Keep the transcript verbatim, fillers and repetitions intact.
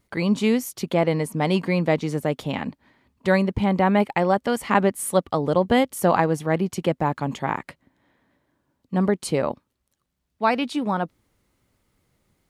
green juice to get in as many green veggies as I can. During the pandemic, I let those habits slip a little bit, so I was ready to get back on track. Number two, why did you want to